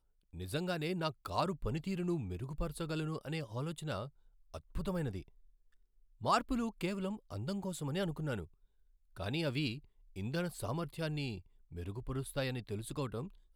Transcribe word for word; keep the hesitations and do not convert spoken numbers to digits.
నిజంగానే నా కారు పనితీరును మెరుగుపరచగలను అనే ఆలోచన అద్భుతమైనది. మార్పులు కేవలం అందం కోసమని అనుకున్నాను, కానీ అవి ఇంధన సామర్థ్యాన్ని మెరుగుపరుస్తాయని తెలుసుకోవడం